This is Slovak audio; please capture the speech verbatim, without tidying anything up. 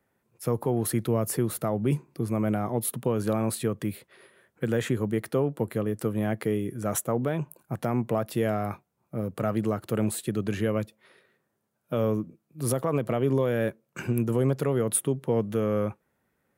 celkovú situáciu stavby, to znamená odstupové vzdialenosti od tých vedľajších objektov, pokiaľ je to v nejakej zástavbe a tam platia pravidlá, ktoré musíte dodržiavať. Základné pravidlo je dvojmetrový odstup od